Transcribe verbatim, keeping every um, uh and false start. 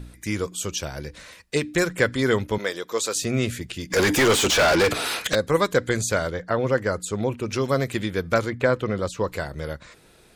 ritiro sociale. E per capire un po' meglio cosa significhi ritiro sociale, eh, provate a pensare a un ragazzo molto giovane che vive barricato nella sua camera.